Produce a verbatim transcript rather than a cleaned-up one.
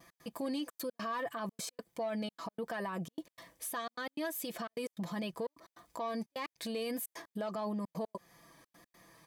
तैक्युनिक सुधार आवश्यक पर्नेहरूका लागि सामान्य सिफारिस भनेको कन्ट्याक्ट लेन्स लगाउनु हो।